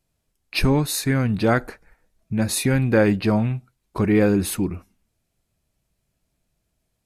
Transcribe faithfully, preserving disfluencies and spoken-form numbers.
Cho Seon-jak nació en Daejeon, Corea del Sur.